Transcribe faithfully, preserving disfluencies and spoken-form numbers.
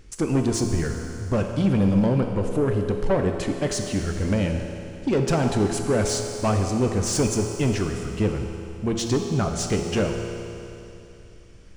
instantly disappear. But even in the moment before he departed to execute her command, he had time to express by his look a sense of injury forgiven, which did not escape Joe.